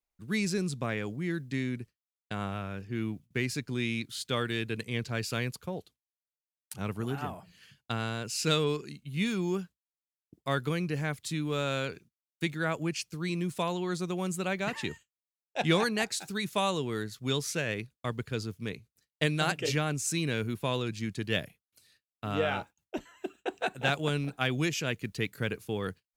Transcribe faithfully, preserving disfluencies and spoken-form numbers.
reasons by a weird dude uh, who basically started an anti-science cult out of religion. Wow. Uh, so you are going to have to uh, figure out which three new followers are the ones that I got you. Your next three followers, we'll say, are because of me, and not okay. John Cena, who followed you today. Uh, yeah. That one I wish I could take credit for,